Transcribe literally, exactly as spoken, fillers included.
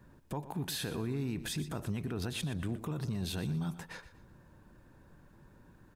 Pokud se o její případ někdo začne důkladně zajímat,